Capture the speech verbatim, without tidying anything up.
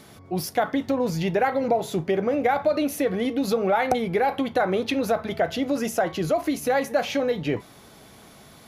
Os capítulos de Dragon Ball Super mangá podem ser lidos online e gratuitamente nos aplicativos e sites oficiais da Shonen Jump.